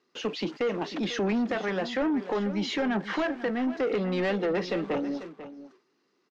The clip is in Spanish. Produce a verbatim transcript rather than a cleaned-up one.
subsistemas y su interrelación condicionan fuertemente el nivel de desempeño.